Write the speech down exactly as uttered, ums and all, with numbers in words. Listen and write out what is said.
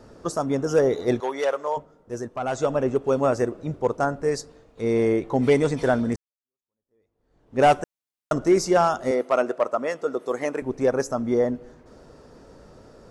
También desde el gobierno, desde el Palacio Amarillo, podemos hacer importantes eh, convenios interadministrativos. Grata noticia eh, para el departamento, el doctor Henry Gutiérrez también